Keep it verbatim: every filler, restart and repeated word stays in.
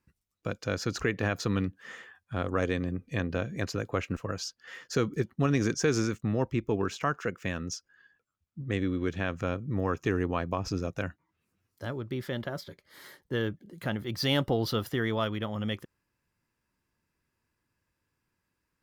But uh, so it's great to have someone uh, write in and, and uh, answer that question for us. So it, one of the things it says is if more people were Star Trek fans, maybe we would have uh, more Theory Y bosses out there. That would be fantastic. The kind of examples of Theory Y we don't want to make